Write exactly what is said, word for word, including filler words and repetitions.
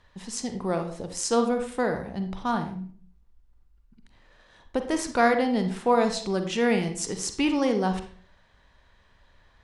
magnificent growth of silver fir and pine. But this garden and forest luxuriance is speedily left